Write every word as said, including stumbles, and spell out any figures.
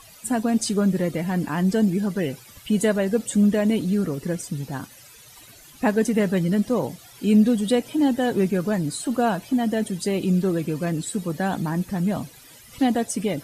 사관 직원들에 대한 안전 위협을 비자 발급 중단의 이유로 들었습니다. 바거지 대변인은 또 인도 주재 캐나다 외교관 수가 캐나다 주재 인도 외교관 수보다 많다며 캐나다 측에